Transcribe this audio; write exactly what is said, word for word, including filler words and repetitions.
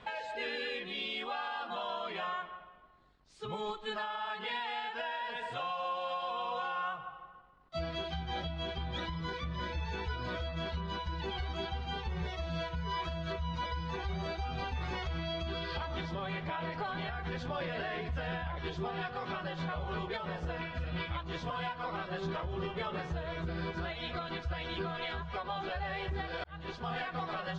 Ty miła moja, smutna, niewesoła. A gdyż moje kary konie, a gdyż moje lejce, a gdyż moja kochaneczka, ulubione serce, a gdyż moja kochaneczka, ulubione serce. W stajni konie, w stajni konie, w komorze lejce, a gdyż moja kochaneczka.